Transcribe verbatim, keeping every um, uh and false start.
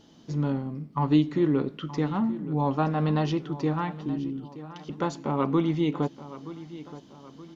en véhicule tout-terrain ou en van aménagé tout-terrain qui, qui passe par Bolivie-Équateur.